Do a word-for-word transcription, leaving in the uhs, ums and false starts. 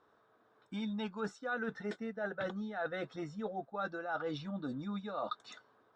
Il négocia le traité d'Albany avec les Iroquois de la région de New York.